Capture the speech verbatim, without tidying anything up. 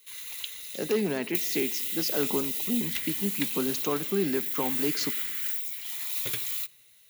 In the United States, this Algonquian-speaking people historically lived from Lake Superior